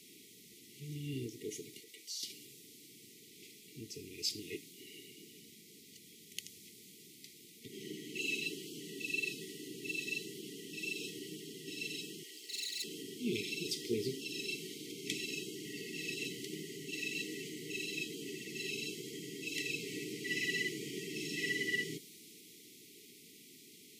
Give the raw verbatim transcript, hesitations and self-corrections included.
Let's go for the crickets. It's a nice night. Yeah, that's pleasant.